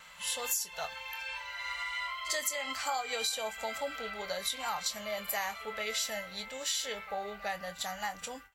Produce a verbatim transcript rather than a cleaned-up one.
说起的。这件靠优秀缝缝补补的军袄陈列在湖北省宜都市博物馆的展览中，